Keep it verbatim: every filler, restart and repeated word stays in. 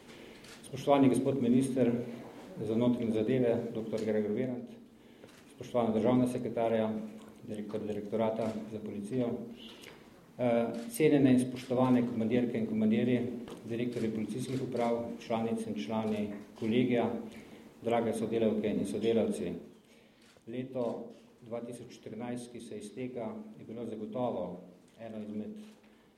Spoštovani gospod minister za notranje zadeve, doktor Gregor Virant, spoštovana državna sekretarja, direktor direktorata za policijo, cenjene in spoštovane komandirke in komandirji, direktorji policijskih uprav, članice in člani kolegija, drage sodelavke in sodelavci. Leto dva tisoč štirinajst, ki se izteka, je bilo zagotovo eno izmed